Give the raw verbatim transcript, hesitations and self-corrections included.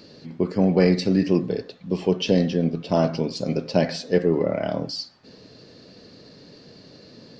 We can wait a little bit before changing the titles and the text everywhere else.